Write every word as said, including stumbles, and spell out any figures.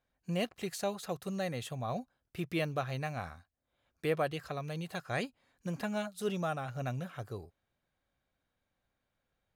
नेटफ्लिक्सआव सावथुन नायनाय समाव भि पि एन बाहायनाङा। बेबादि खालामनायनि थाखाय नोंथाङा जुरिमाना होनांनो हागौ।